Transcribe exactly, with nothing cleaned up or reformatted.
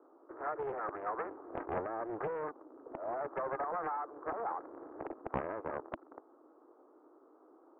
How do you hear me, over? Well, loud and clear. Uh, Silver Dollar, loud and clear. There you go.